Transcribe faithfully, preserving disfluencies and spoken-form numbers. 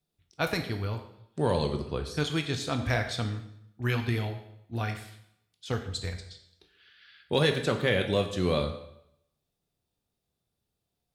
I think you will. We're all over the place. Because we just unpack some real deal life circumstances. Well, hey, if it's okay, I'd love to uh,